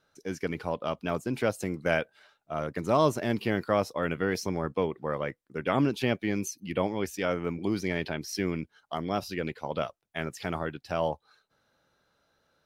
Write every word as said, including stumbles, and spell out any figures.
is getting called up. Now, it's interesting that uh, Gonzalez and Karrion Kross are in a very similar boat where, like, they're dominant champions. You don't really see either of them losing anytime soon unless they're getting called up. And it's kind of hard to tell